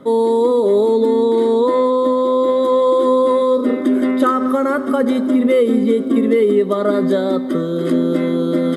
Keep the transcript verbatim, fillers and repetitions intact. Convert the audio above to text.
olur. Çap kanatқа жеткирбей жеткирбей бара жатты.